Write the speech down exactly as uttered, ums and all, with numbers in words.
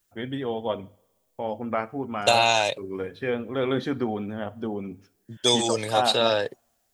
เว็บวิดีโอก่อนพอคุณบาสพูดมาได้ดูเลยเชื่องเรื่องเรื่องชื่อดูนนะครับดูนดูนครับใช่